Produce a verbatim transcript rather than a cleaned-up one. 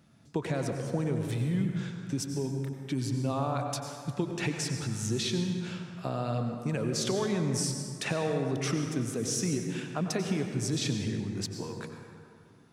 book has a point of view. This book does not, this book takes a position. Um, you know, historians tell the truth as they see it. I'm taking a position here with this book.